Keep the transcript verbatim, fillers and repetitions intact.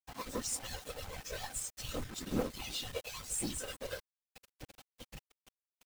overstep of interest change the location of season.